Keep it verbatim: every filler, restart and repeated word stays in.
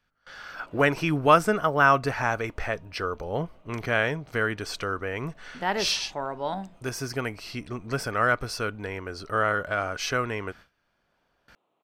When he wasn't allowed to have a pet gerbil, okay, very disturbing. That is Sh- horrible. This is going to keep... Listen, our episode name is... Or our uh, show name is...